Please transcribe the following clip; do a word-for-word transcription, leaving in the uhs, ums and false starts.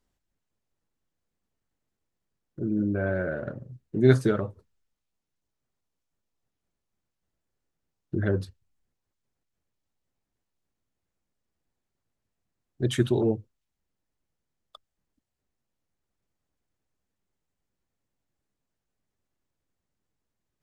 ال- دي الاختيارات. الهادي. اتش اتنين او.